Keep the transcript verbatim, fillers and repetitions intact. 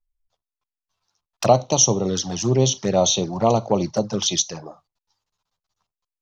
Tracta sobre les mesures per a assegurar la qualitat del sistema.